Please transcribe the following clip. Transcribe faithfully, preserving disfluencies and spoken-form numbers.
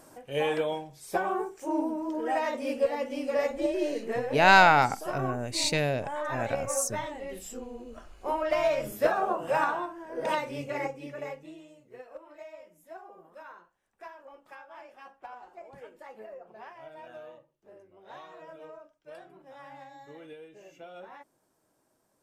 Et on s'en fout, la digue, la digue, la digue. Ya şarası. On les aura, la digue, la digue, la digue. On les aura, car on ne travaillera pas. Tous les chats.